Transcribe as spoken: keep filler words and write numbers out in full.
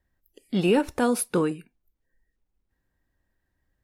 Лев Толстой.